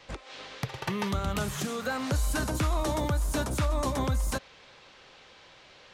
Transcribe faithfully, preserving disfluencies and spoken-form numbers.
منم شدم مثل تو مثل تو مثل